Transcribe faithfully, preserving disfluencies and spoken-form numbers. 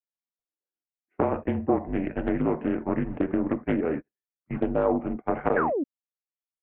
Tra ein bod ni yn aelodau o'r Undeb Ewropeaidd, bydd y nawdd yn parhau.